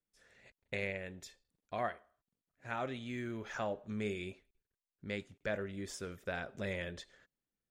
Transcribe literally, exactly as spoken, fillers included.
And all right, how do you help me make better use of that land